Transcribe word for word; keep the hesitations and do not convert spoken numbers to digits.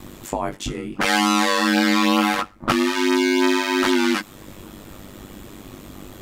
five G.